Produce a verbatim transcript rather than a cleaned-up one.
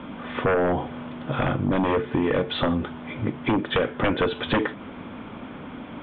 for uh, many of the Epson inkjet printers, particularly